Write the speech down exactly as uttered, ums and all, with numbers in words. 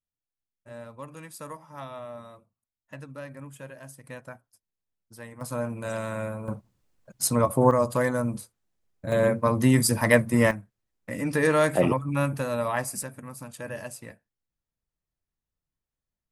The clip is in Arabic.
آه برضو نفسي اروح آه حتت بقى جنوب شرق اسيا كده تحت، زي مثلا آه سنغافورة، تايلاند، آه مالديفز، الحاجات دي يعني. انت ايه رأيك في حوار ايوه. ان انت لو عايز تسافر مثلا شرق اسيا؟